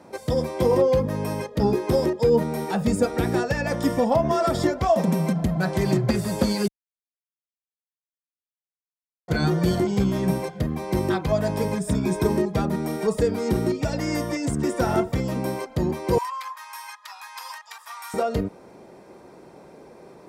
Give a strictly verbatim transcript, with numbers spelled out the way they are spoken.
Oh, oh, oh, oh, oh. Avisa pra galera que Forró Moral chegou. Naquele tempo que eu... Pra mim, agora que eu cresci estou mudado. Você me olha e diz que está afim. Oh, oh, oh, oh, oh.